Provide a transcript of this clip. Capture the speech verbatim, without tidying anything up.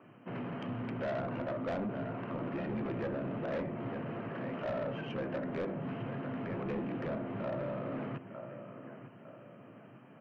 Kita harapkan uh, kemudian ini berjalan baik dan uh, sesuai target, kemudian juga uh,